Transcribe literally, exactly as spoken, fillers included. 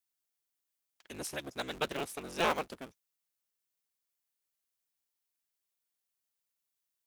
الناس هناك بتنام من بدري، اصلا ازاي عملتوا كده؟